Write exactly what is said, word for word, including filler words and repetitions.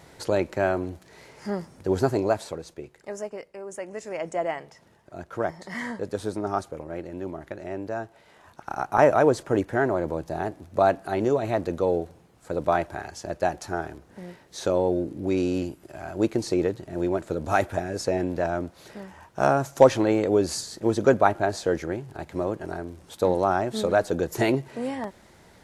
It's like um, hmm. there was nothing left, so to speak. It was like a, it was like literally a dead end. Uh, correct. This was in the hospital, right, in Newmarket, and uh, I, I was pretty paranoid about that. But I knew I had to go for the bypass at that time. Mm. So we uh, we conceded and we went for the bypass, and um, mm. uh, fortunately it was it was a good bypass surgery. I come out and I'm still alive, mm. so that's a good thing. Yeah.